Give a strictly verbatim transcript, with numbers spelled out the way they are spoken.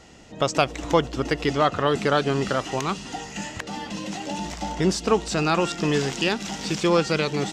В поставке входят вот такие два коробки радиомикрофона. Инструкция на русском языке. Сетевое зарядное устройство.